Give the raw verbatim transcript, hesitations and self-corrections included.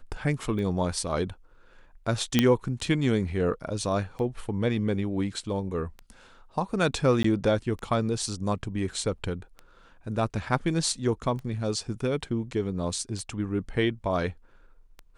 thankfully on my side, as to your continuing here, as I hope for many, many weeks longer. How can I tell you that your kindness is not to be accepted, and that the happiness your company has hitherto given us is to be repaid by